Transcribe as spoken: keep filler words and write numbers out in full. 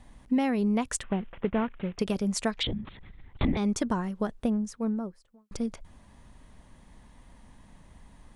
Mary next went to the doctor to get instructions, and then to buy what things were most wanted.